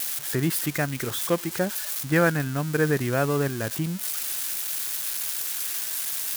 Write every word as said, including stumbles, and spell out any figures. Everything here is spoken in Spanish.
característica microscópica llevan el nombre derivado del latín